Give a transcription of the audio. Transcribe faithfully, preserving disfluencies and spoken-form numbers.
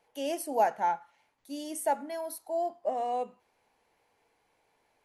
case हुआ था कि सबने उसको अ,